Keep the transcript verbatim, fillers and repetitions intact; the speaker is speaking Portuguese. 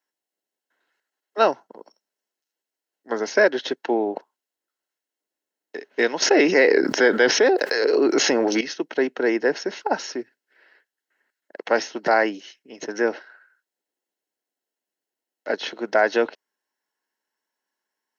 Não, mas é sério, tipo, eu não sei, é, deve ser, assim, o visto pra ir pra aí deve ser fácil, pra estudar aí, entendeu? A dificuldade é o que